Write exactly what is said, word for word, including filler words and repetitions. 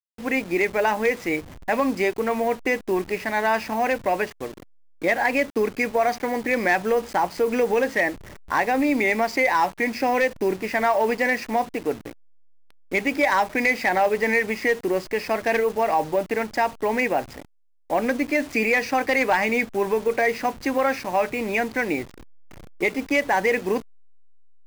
পুরোপুরি ঘিরে ফেলা হয়েছে এবং যে কোনো মুহূর্তে তুর্কি সেনারা শহরে প্রবেশ করবে। এর আগে তুর্কি পররাষ্ট্রমন্ত্রী মেভলুত চাভসোগলু বলেছেন, আগামী মে মাসে আফরিন শহরে তুর্কি সেনা অভিযানের সমাপ্তি করবে। এদিকে আফরিনের সেনা অভিযানের বিষয়ে তুরস্কের সরকারের উপর অভ্যন্তরীণ চাপ ক্রমেই বাড়ছে। অন্যদিকে সিরিয়ার সরকারি বাহিনী পূর্ব গোটায় সবচেয়ে বড় শহরটি নিয়ন্ত্রণ নিয়েছে। এটিকে তাদের গুরুত্ব